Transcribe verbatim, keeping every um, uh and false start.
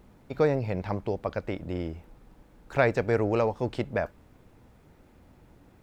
นี่ก็ยังเห็นทำตัวปกติดีใครจะไปรู้แล้วว่าเขาคิดแบบ